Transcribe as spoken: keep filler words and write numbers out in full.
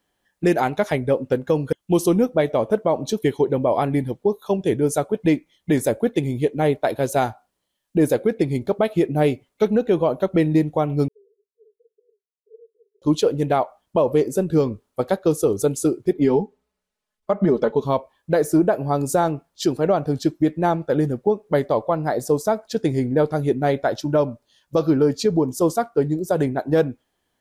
Lên án các hành động tấn công, một số nước bày tỏ thất vọng trước việc Hội đồng Bảo an Liên Hợp Quốc không thể đưa ra quyết định để giải quyết tình hình hiện nay tại Gaza. Để giải quyết tình hình cấp bách hiện nay, các nước kêu gọi các bên liên quan ngừng cứu trợ nhân đạo, bảo vệ dân thường và các cơ sở dân sự thiết yếu. Phát biểu tại cuộc họp, Đại sứ Đặng Hoàng Giang, trưởng phái đoàn thường trực Việt Nam tại Liên Hợp Quốc bày tỏ quan ngại sâu sắc trước tình hình leo thang hiện nay tại Trung Đông và gửi lời chia buồn sâu sắc tới những gia đình nạn nhân.